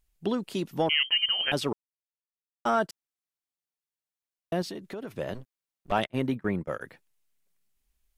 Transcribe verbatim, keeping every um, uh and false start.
Blue keep vulnerable as a but as it could have been by Andy Greenberg.